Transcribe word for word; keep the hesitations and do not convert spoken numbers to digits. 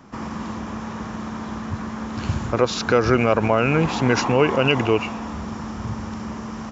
расскажи нормальный смешной анекдот